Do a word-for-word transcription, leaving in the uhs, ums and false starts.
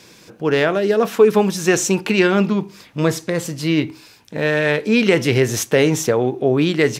por ela, e ela foi, vamos dizer assim, criando uma espécie de é, ilha de resistência ou, ou ilha de